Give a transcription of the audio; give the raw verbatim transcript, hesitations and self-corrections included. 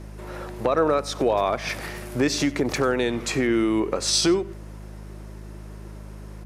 Butternut squash. This you can turn into a soup,